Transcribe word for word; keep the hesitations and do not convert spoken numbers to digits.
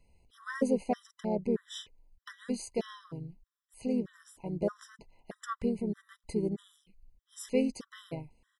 His effect hair boosh, loose gown, sleeveless and belted, and dropping from the neck to the knee. His feet are bare.